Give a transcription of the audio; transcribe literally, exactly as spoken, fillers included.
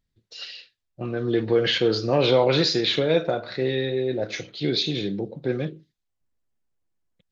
On aime les bonnes choses. Non, Géorgie, c'est chouette. Après, la Turquie aussi, j'ai beaucoup aimé.